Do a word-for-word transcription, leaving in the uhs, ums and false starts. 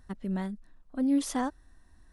happy man on yourself.